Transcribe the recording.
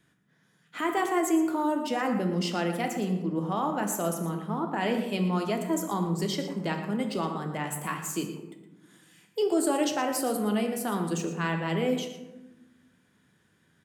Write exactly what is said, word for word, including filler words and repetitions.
هدف از این کار جلب مشارکت این گروه‌ها و سازمان‌ها برای حمایت از آموزش کودکان جامانده از تحصیل بود. این گزارش برای سازمان‌هایی مثل آموزش و پرورش،